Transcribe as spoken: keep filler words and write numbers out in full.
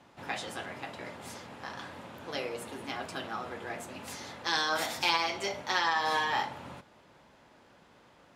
crushes on Rick Hunter. Uh, hilarious, because now Tony Oliver directs me. Um, and uh,